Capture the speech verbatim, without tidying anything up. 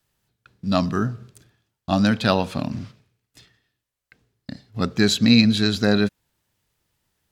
number on their telephone. What this means is that if